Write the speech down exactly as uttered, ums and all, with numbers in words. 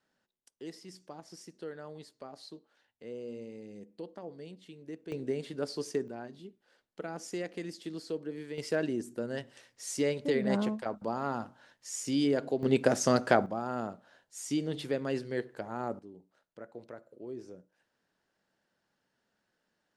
esse espaço se tornar um espaço é, totalmente independente da sociedade para ser aquele estilo sobrevivencialista, né? Se a internet Legal. acabar, se a comunicação acabar, se não tiver mais mercado para comprar coisa,